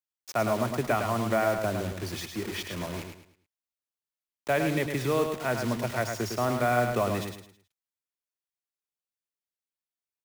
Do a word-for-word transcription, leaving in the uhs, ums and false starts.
سلامت دهان و دندانپزشکی اجتماعی. در این اپیزود از متخصصان و دانش